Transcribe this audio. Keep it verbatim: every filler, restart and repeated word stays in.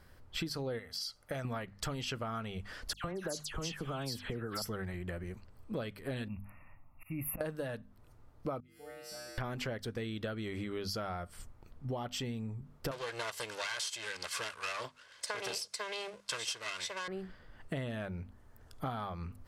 She's hilarious. And like Tony Schiavone, Tony, that's Tony Schiavone's favorite wrestler in A E W. Like, and he said that uh, before he signed a contract with A E W, he was uh, watching Double or Nothing last year in the front row. Tony, is, Tony, Tony Schiavone. Schiavone. And um,